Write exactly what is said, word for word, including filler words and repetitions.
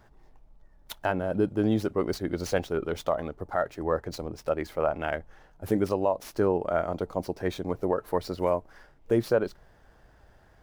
And uh, the, the news that broke this week was essentially that they're starting the preparatory work and some of the studies for that now. I think there's a lot still uh, under consultation with the workforce as well. They've said it's